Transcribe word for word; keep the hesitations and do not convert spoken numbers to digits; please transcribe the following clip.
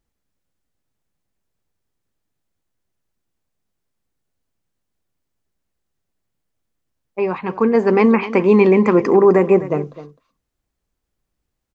ايوه، احنا كنا زمان محتاجين اللي انت بتقوله ده جدا.